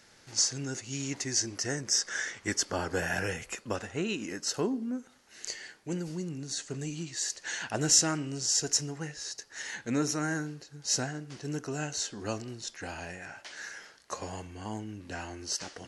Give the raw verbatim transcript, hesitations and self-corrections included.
And the heat is intense, it's barbaric, but hey, it's home. When the wind's from the east, and the sun sets in the west, and the sand, sand in the glass runs dry, come on down, step on